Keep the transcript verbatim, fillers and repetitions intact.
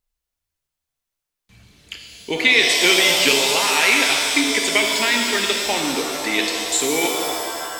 Okay, it's early July. I think it's about time for another pond update. So,